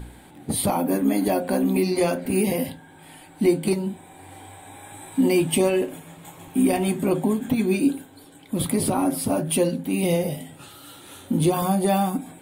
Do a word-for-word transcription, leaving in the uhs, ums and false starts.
सागर में जाकर मिल जाती है, लेकिन नेचर यानी प्रकृति भी उसके साथ साथ चलती है। जहाँ जहाँ